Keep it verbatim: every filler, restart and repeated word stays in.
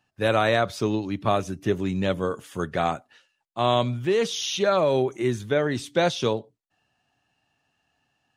that I absolutely positively never forgot. Um, this show is very special